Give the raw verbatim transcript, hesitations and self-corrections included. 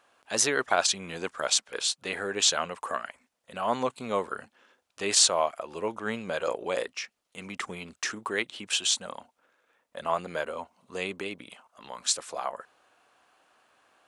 As they were passing near the precipice, they heard a sound of crying, and on looking over, they saw a little green meadow wedge in between two great heaps of snow, and on the meadow lay a baby amongst the flowers.